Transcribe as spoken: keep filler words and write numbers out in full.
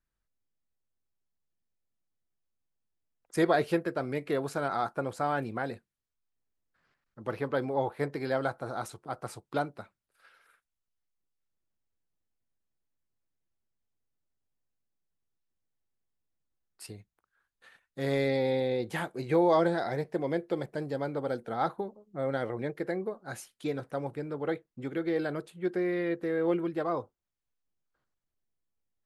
Sí, pues hay gente también que usa, hasta no usaba animales. Por ejemplo, hay mu- gente que le habla hasta a sus, hasta a sus plantas. Sí. Eh, ya, yo ahora en este momento me están llamando para el trabajo, a una reunión que tengo, así que nos estamos viendo por hoy. Yo creo que en la noche yo te, te devuelvo el llamado.